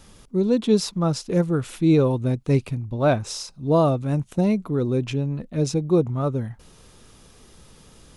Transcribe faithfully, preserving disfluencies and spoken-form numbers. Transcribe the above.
Religious must ever feel that they can bless, love, and thank religion as a good mother.